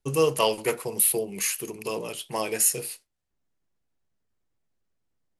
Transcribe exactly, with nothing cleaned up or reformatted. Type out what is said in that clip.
da dalga konusu olmuş durumdalar maalesef.